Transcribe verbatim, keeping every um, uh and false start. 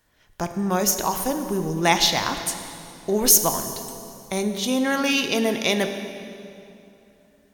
But most often we will lash out or respond, and generally in an in a